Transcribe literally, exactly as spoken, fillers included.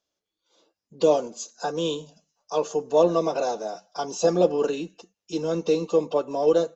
Doncs, a mi, el futbol no m'agrada, em sembla avorrit i no entenc com pot moure